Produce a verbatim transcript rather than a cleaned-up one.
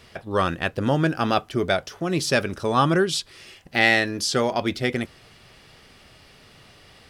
run. At the moment, I'm up to about twenty-seven kilometers, and so I'll be taking a